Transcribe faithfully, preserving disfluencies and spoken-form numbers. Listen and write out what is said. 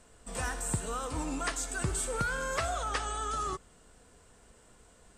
Got so much control.